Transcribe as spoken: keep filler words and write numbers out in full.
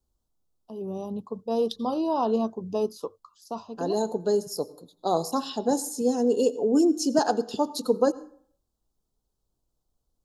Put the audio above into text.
أيوه، يعني كوباية مَيّة عليها كوباية سكر، صح كده؟ عليها كوباية سكر، آه صح، بس يعني إيه وأنتِ بقى بتحطّي كوباية